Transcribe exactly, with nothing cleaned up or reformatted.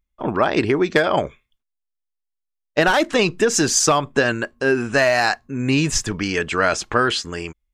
All right, here we go. And I think this is something that needs to be addressed personally.